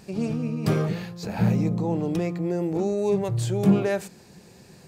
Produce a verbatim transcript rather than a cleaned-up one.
So how you gonna make me move with my two left